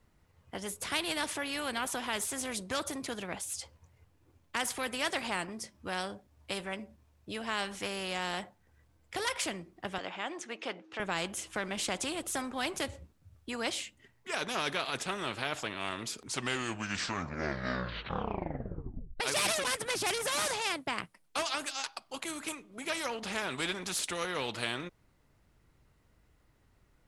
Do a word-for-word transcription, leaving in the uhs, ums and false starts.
that is tiny enough for you and also has scissors built into the wrist. As for the other hand, well, Averin, you have a uh, collection of other hands we could provide for Machete at some point if you wish. Yeah, no, I got a ton of halfling arms, so maybe we can shrink one. Machete wants Machete's old hand back. Oh, uh, okay, we can. We got your old hand. We didn't destroy your old hand.